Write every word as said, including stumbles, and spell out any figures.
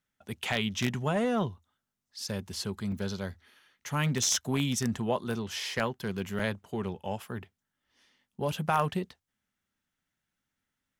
"The caged whale," said the soaking visitor, trying to squeeze into what little shelter the dread portal offered. "What about it?"